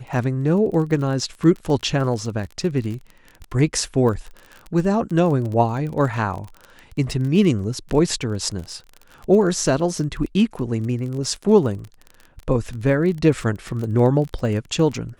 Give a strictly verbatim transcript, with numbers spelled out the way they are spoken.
having no organized fruitful channels of activity, breaks forth, without knowing why or how, into meaningless boisterousness, or settles into equally meaningless fooling, both very different from the normal play of children.